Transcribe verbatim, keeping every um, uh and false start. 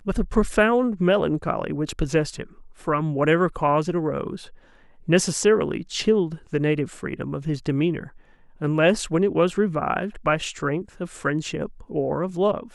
with a profound melancholy which possessed him, from whatever cause it arose, necessarily chilled the native freedom of his demeanor, unless when it was revived by strength of friendship or of love.